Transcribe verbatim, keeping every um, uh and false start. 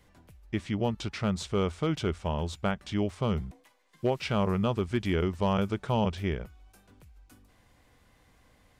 If you want to transfer photo files back to your phone, watch our another video via the card here.